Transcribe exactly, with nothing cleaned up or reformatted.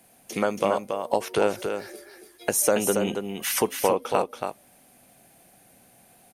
member, member of the, of the Essendon Football Club. Club.